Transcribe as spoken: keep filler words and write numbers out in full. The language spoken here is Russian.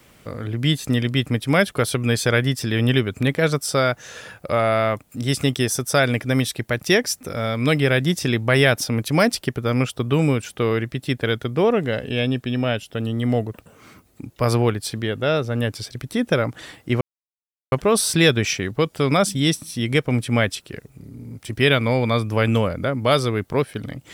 любить, не любить математику, особенно если родители ее не любят. Мне кажется, есть некий социально-экономический подтекст. Многие родители боятся математики, потому что думают, что репетитор — это дорого, и они понимают, что они не могут позволить себе, да, занятия с репетитором. И вопрос следующий. Вот у нас есть ЕГЭ по математике. Теперь оно у нас двойное, да, базовый, профильный.